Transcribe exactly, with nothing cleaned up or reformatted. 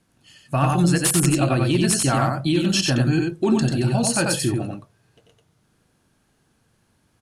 Warum setzen Sie aber jedes Jahr Ihren Stempel unter die Haushaltsführung?